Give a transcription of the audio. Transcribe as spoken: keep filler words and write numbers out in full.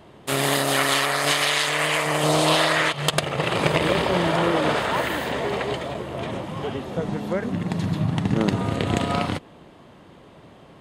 Did it start to burn?